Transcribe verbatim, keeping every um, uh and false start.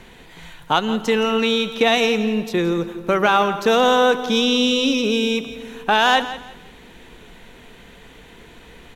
until he came to Peralta Keep. And